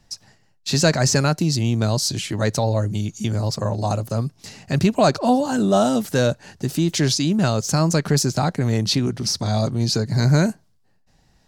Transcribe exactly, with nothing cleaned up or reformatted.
She's like, I sent out these emails. So she writes all our me- emails or a lot of them. And people are like, oh, I love the, the features email. It sounds like Chris is talking to me. And she would smile at me. She's like, uh-huh.